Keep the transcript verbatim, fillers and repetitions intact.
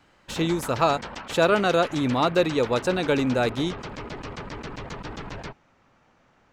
ಭಾಷೆಯೂ ಸಹ ಶರಣರ ಈ ಮಾದರಿಯ ವಚನಗಳಿಂದಾಗಿ